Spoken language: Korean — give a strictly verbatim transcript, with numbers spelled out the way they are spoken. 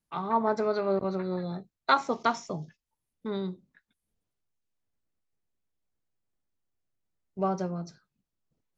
아, 맞아, 맞아, 맞아, 맞아, 맞아. 땄어, 땄어. 응, 맞아, 맞아.